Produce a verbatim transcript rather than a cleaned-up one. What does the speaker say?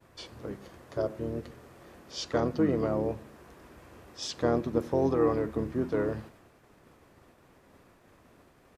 like copying, scan to email, scan to the folder on your computer,